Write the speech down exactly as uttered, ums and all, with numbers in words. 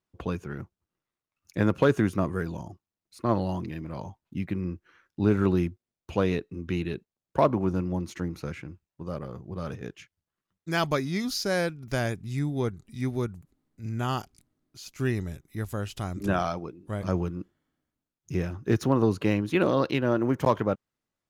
playthrough. And the playthrough is not very long. It's not a long game at all. You can literally play it and beat it probably within one stream session without a without a hitch. Now, but you said that you would you would not stream it your first time through. No, I wouldn't. Right. I wouldn't. Yeah. It's one of those games, you know, you know, and we've talked about